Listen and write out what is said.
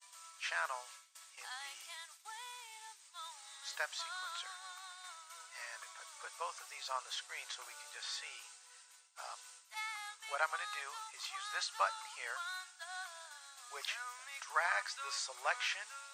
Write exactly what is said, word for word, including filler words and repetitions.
channel in the step sequencer. And if I put both of these on the screen so we can just see, um, what I'm going to do is use this button here, which drags the selection